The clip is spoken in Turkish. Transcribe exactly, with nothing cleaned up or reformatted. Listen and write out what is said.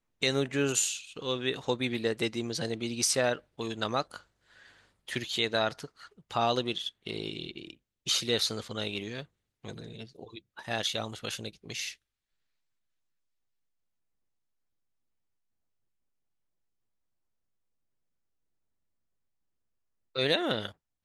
En ucuz hobi, hobi bile dediğimiz hani bilgisayar oynamak Türkiye'de artık pahalı bir e, işlev sınıfına giriyor. Yani o- her şey almış başına gitmiş. Öyle mi?